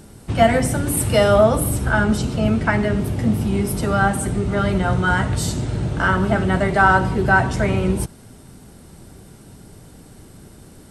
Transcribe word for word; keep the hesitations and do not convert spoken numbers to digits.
Get her some skills. Um, she came kind of confused to us, didn't really know much. Um, we have another dog who got trained.